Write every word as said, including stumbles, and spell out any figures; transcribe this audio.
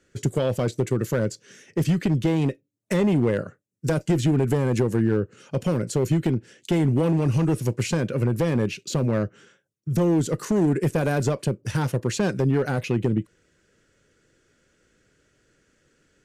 to qualify to the Tour de France. If you can gain anywhere, that gives you an advantage over your opponent. So if you can gain one one hundredth of a percent of an advantage somewhere, those accrued, if that adds up to half a percent, then you're actually going to be